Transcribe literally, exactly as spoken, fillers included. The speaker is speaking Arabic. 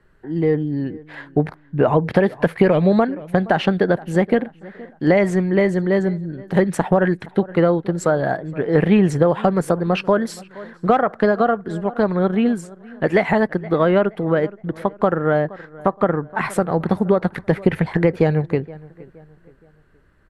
لل... وب- بطريقة التفكير عموما. فانت عشان تقدر تذاكر لازم لازم لازم تنسى حوار التيك توك كده، وتنسى الريلز ده، وحاول ما تستخدمهاش خالص. جرب كده، جرب اسبوع كده من غير ريلز، هتلاقي حياتك اتغيرت وبقت بتفكر، تفكر احسن، او بتاخد وقتك في التفكير في الحاجات يعني وكده.